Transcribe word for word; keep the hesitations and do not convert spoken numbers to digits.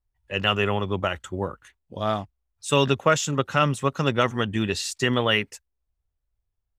and now they don't want to go back to work. Wow. So the question becomes, what can the government do to stimulate